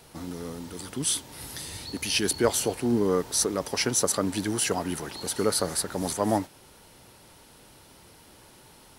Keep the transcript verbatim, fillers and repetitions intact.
de, de vous tous. Et puis j'espère surtout euh, que la prochaine, ça sera une vidéo sur un bivouac, parce que là, ça, ça commence vraiment